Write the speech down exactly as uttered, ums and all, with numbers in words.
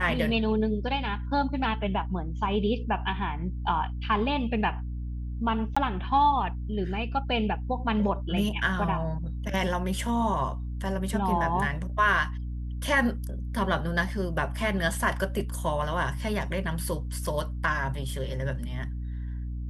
มีเมนูหนึ่งก็ได้นะเพิ่มขึ้นมาเป็นแบบเหมือนไซด์ดิชแบบอาหารเอ่อทานเล่นเป็นแบบมันฝรั่งทอดหรือไม่ก็เป็นแบบพวกมันบดอะไรไม่เงี้ยเอาก็ได้แฟนเราไม่ชอบแฟนเราไม่ชอบหรอกินแบบนั้นเพราะว่าแค่สำหรับหนูนะคือแบบแค่เนื้อสัตว์ก็ติดคอแล้วอะแค่อยากได้น้ำซุปโซดตามเฉยๆอะไรแบบเนี้ย